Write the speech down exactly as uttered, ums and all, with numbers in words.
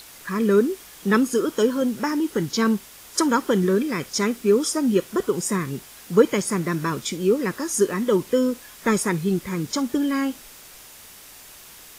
khá lớn, nắm giữ tới hơn ba mươi phần trăm, trong đó phần lớn là trái phiếu doanh nghiệp bất động sản, với tài sản đảm bảo chủ yếu là các dự án đầu tư, tài sản hình thành trong tương lai.